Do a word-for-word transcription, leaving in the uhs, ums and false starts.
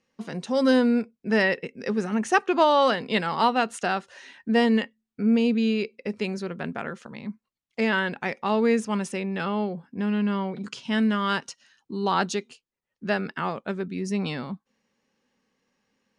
and told him that it was unacceptable and, you know, all that stuff, then maybe things would have been better for me. And I always want to say, no, no, no, no. You cannot logic them out of abusing you.